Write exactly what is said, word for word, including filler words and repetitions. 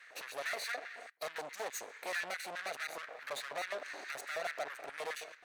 Tras la ESA, el veintiocho, que era el máximo más bajo reservado hasta ahora para los primeros